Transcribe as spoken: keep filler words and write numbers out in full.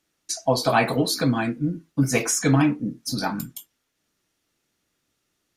aus drei Großgemeinden und sechs Gemeinden zusammen.